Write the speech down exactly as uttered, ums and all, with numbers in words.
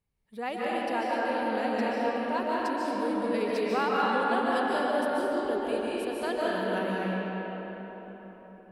राति में जागैत रहनाइ जागरूकताक चिन्ह होइत अछि वा मोनक अंतर्वस्तुक प्रति सतर्क रहनाइ।